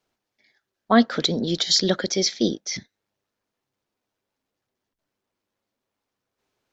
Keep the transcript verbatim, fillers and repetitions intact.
Why couldn't you just look at his feet?